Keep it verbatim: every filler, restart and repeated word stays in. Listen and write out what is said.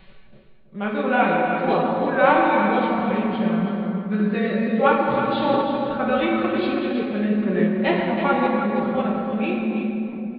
ما זה אולי, בטוח, אולי לפגוש בחיים שלנו. וזה סיטואציות חדשות, חדרים חדשים שניכנס אליהם. איך נוכל להיות בביטחון עצמי